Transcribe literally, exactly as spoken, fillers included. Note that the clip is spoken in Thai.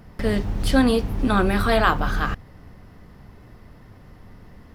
คือช่วงนี้นอนไม่ค่อยหลับอะค่ะ